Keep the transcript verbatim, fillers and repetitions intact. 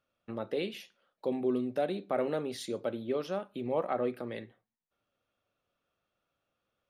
Tanmateix, com voluntari per a una missió perillosa i mor heroicament.